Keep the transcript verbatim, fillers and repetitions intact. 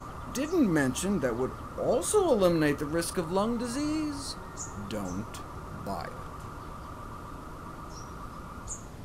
didn't mention that would also eliminate the risk of lung disease, don't buy it.